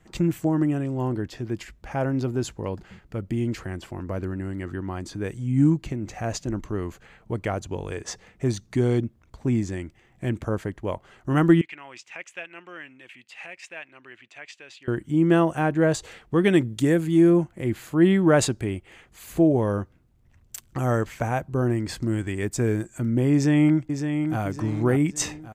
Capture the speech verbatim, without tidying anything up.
conforming any longer to the tr- patterns of this world, but being transformed by the renewing of your mind so that you can test and approve what God's will is, his good, pleasing, and perfect will. Remember, you can always text that number. And if you text that number, if you text us your email address, we're going to give you a free recipe for our fat burning smoothie. It's an amazing, amazing uh, great